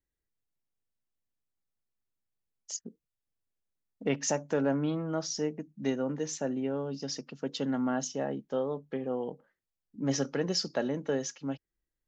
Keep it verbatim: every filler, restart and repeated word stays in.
Sí, exacto, a mí no sé de dónde salió, yo sé que fue hecho en la Masia y todo, pero me sorprende su talento, es que